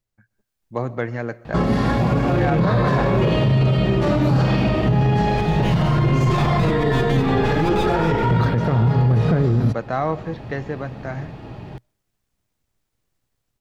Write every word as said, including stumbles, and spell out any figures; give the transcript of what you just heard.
बहुत बढ़िया लगता है। मुझे आपको पता है, बताओ फिर कैसे बनता है।